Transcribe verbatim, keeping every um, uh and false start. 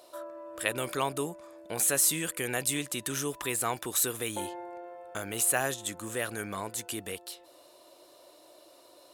Près d'un plan d'eau, on s'assure qu'un adulte est toujours présent pour surveiller. Un message du gouvernement du Québec.